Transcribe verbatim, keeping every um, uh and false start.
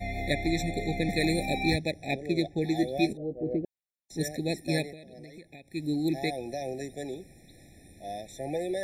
Application को open कर लेंगे। अब यहाँ पर आपकी जो फोर डिजिट पिन वो पूछेगा। उसके बाद यहाँ पर आपके गूगल पे